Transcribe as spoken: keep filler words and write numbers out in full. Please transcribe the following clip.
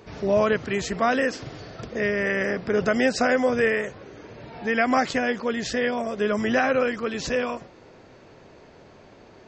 jugadores principales, eh, pero también sabemos de, de la magia del Coliseo, de los milagros del Coliseo.